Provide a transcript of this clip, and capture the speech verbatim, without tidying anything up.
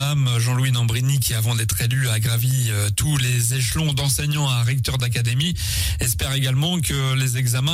Jean-Louis Nambrini, qui avant d'être élu a gravi euh, tous les échelons d'enseignants à recteur d'académie, espère également que les examens